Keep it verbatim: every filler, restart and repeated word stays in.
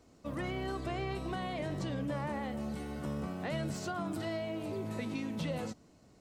A real big man tonight, and someday you just